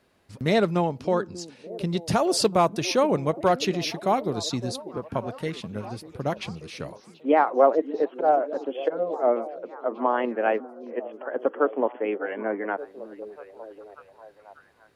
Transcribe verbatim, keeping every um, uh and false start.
Man of No Importance. Can you tell us about the show and what brought you to Chicago to see this publication, or this production of the show? Yeah, well, it's it's a it's a show of of mine that I it's it's a personal favorite. I know you're not.